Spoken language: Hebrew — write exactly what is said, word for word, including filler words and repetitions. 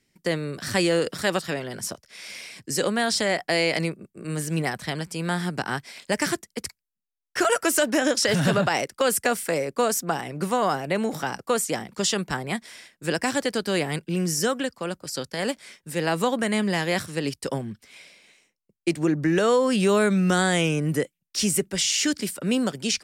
אתם חייבות חייבים לנסות. זה אומר שאני מזמינה אתכם לטעימה הבאה, לקחת את כל הכוסות בערך שיש לכם בבית, כוס קפה, כוס מים, גבוהה, נמוכה, כוס יין, כוס שמפניה, ולקחת את אותו יין, למזוג לכל הכוסות האלה, ולעבור ביניהם להריח ולטעום. It will blow your mind, כי זה פשוט לפעמים מרגיש